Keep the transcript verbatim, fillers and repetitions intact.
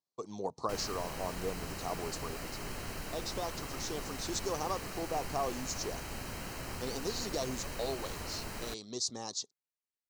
putting more pressure on, on them than the Cowboys were able to. X factor for San Francisco, how about the fullback Kyle Juszczyk? And, and this is a guy who's always a mismatch